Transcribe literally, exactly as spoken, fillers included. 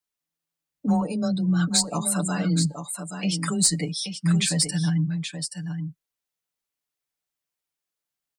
Wo immer du magst, auch verweilen. Ich grüße dich, mein Schwesterlein, mein Schwesterlein.